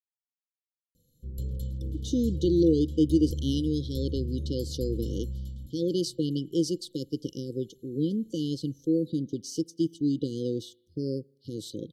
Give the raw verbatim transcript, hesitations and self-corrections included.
To Deloitte, they do this annual holiday retail survey. Holiday spending is expected to average one thousand four hundred sixty-three dollars per household.